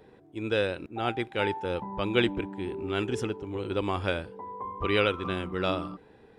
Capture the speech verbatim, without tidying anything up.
இந்த நாட்டிற்கு அளித்த பங்களிப்பிற்கு நன்றி செலுத்தும் விதமாக பொறியாளர் தின விழா